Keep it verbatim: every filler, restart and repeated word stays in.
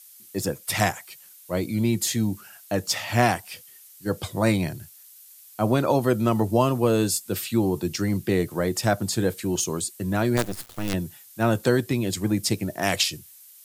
is attack, right? You need to attack your plan. I went over the number one was the fuel, the dream big, right? Tap into that fuel source. And now you have this plan. Now the third thing is really taking action.